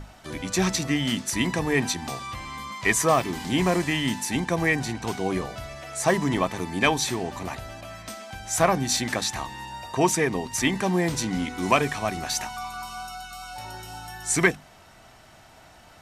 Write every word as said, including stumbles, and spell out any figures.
じゅうはちディーイー ツインカムエンジンも エスアールにじゅうディーイー ツインカムエンジンと同様細部にわたる見直しを行い、さらに進化した高性能ツインカムエンジンに生まれ変わりました。すべて